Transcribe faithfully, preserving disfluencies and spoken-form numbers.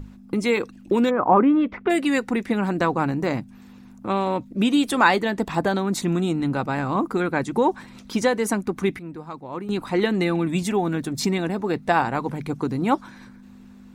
이제 오늘 어린이 특별기획 브리핑을 한다고 하는데 어, 미리 좀 아이들한테 받아놓은 질문이 있는가 봐요. 그걸 가지고 기자 대상 또 브리핑도 하고 어린이 관련 내용을 위주로 오늘 좀 진행을 해보겠다라고 밝혔거든요.